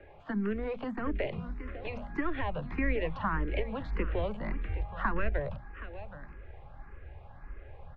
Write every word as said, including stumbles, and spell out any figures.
The moonroof is open. You still have a period of time in which to close it. However,